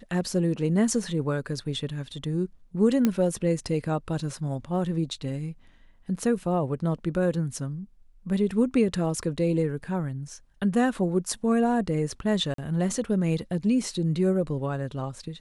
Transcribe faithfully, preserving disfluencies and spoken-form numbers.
absolutely necessary work as we should have to do, would in the first place take up but a small part of each day, and so far would not be burdensome, but it would be a task of daily recurrence, and therefore would spoil our day's pleasure unless it were made at least endurable while it lasted.